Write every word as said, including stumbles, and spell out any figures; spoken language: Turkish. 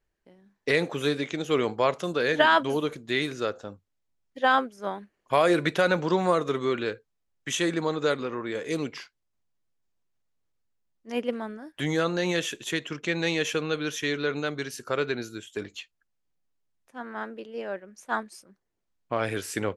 E, En kuzeydekini soruyorum. Bartın da en Trabz doğudaki değil zaten. Trabzon. Hayır, bir tane burun vardır böyle. Bir şey limanı derler oraya. En uç. Ne limanı? Dünyanın en yaş şey Türkiye'nin en yaşanılabilir şehirlerinden birisi. Karadeniz'de üstelik. Tamam biliyorum. Samsun. Hayır, Sinop.